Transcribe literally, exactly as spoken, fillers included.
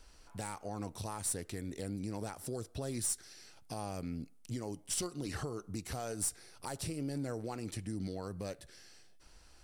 that Arnold Classic. And, and you know, that fourth place, um, you know, certainly hurt because I came in there wanting to do more, but